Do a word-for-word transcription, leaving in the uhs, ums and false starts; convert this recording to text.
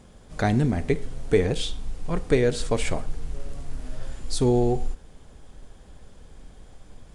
kinematic pairs, or pairs for short. So